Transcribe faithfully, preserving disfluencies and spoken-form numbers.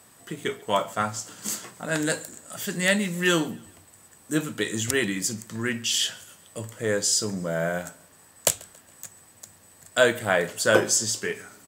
pick it up quite fast. And then let, I think the only real, the other bit is really is a bridge up here somewhere. Okay, so it's this bit.